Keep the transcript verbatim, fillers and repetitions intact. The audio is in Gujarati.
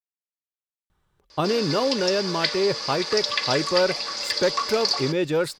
અને નૌનયન માટે હાઈટેક હાઈપર, સ્પેક્ટ્રવ ઇમેજર્સ